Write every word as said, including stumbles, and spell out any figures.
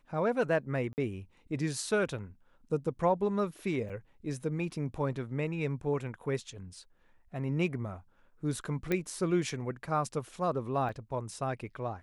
However that may be, it is certain that the problem of fear is the meeting point of many important questions, an enigma whose complete solution would cast a flood of light upon psychic life.